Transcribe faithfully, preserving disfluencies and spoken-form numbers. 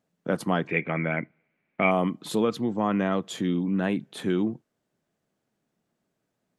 That's my take on that. Um, so let's move on now to night two.